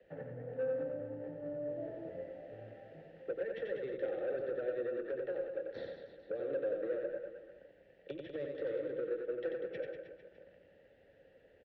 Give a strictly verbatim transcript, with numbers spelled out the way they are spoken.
The vaccinating tower is divided into compartments, one above the other. Each maintained at a different temperature.